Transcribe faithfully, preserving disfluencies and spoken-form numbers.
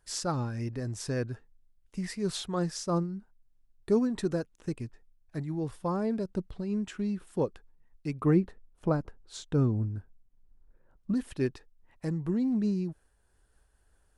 sighed and said, "Theseus, my son, go into that thicket, and you will find at the plane tree foot a great flat stone. Lift it, and bring me